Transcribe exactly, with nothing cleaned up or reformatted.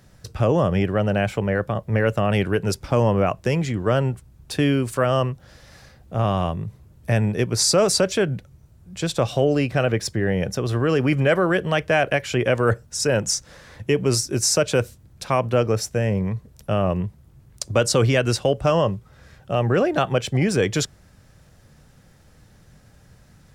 poem. He'd run the Nashville Marathon. He had written this poem about things you run to, from, um, and it was so such a just a holy kind of experience. It was really, we've never written like that actually ever since. It was it's such a Tom Douglas thing. Um, but so he had this whole poem, um, really not much music, just